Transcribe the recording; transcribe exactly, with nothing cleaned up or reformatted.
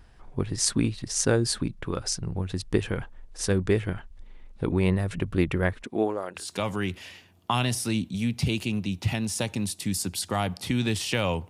What is sweet is so sweet to us, and what is bitter so bitter, that we inevitably direct all our discovery. Honestly, you taking the ten seconds to subscribe to this show